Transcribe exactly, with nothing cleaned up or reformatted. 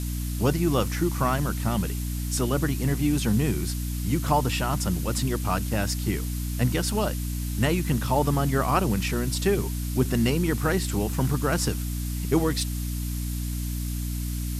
Whether you love true crime or comedy, celebrity interviews or news, you call the shots on what's in your podcast queue. And guess what? Now you can call them on your auto insurance too with the Name Your Price tool from Progressive. It works